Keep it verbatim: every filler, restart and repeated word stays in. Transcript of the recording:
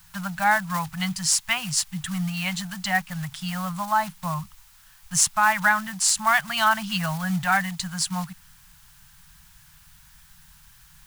to the guard rope and into space between the edge of the deck and the keel of the lifeboat. The spy rounded smartly on a heel and darted to the smoking...